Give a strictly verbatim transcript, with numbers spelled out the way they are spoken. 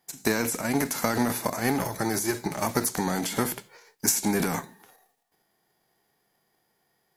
Der als eingetragener Verein organisierten Arbeitsgemeinschaft ist Nidda.